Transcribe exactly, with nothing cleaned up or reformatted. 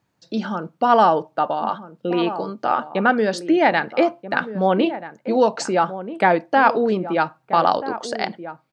ihan palauttavaa ihan liikuntaa. Palauttavaa ja mä myös liikuntaa. tiedän, että myös moni tiedän, juoksija että moni käyttää uintia palautukseen.